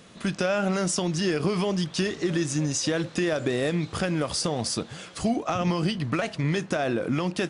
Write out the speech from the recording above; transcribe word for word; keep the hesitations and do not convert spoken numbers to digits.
Plus tard, l'incendie est revendiqué et les initiales T A B M prennent leur sens. True Armoric Black Metal. L'enquête